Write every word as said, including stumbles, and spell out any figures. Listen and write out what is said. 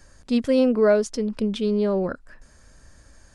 Deeply engrossed in congenial work.